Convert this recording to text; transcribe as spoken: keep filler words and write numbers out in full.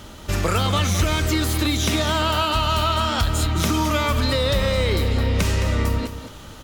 Провожать и встречать журавлей.